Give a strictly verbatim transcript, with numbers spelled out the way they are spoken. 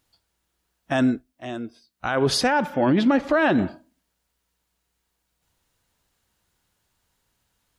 And, and I was sad for him. He's my friend.